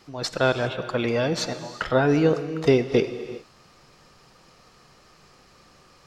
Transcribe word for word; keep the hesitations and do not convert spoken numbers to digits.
Muestra las localidades en un radio de de